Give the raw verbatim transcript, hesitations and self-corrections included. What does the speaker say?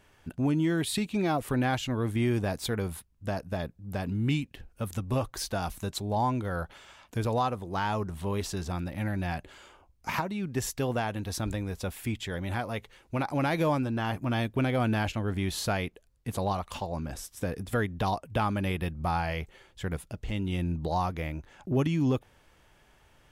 When you're seeking out for National Review, that sort of that that that meat of the book stuff that's longer, there's a lot of loud voices on the internet. How do you distill that into something that's a feature? I mean, how, like when I when I go on the na- when I when I go on National Review's site, it's a lot of columnists. That it's very do- dominated by sort of opinion blogging. What do you look?